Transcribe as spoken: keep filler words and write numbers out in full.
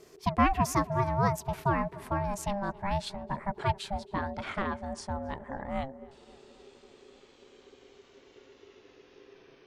She burned herself more than once before in performing the same operation, but her pipe she was bound to have, and so let her in.